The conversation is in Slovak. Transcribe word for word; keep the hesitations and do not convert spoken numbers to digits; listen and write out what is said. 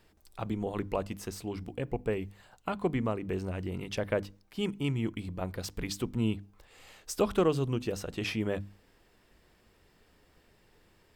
aby mohli platiť cez službu Apple Pay, ako by mali beznádejne čakať, kým im ju ich banka sprístupní. Z tohto rozhodnutia sa tešíme.